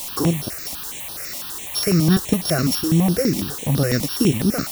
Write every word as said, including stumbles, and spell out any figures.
God. Pengarna tog fram sin mobil och började filma.